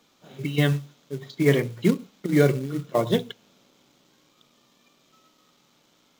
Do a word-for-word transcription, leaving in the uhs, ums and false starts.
I B M WSPhere M Q to your Mule project.